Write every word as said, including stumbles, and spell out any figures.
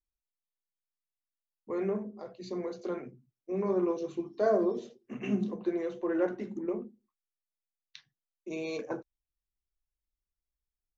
Bueno, aquí se muestran uno de los resultados obtenidos por el artículo. Eh,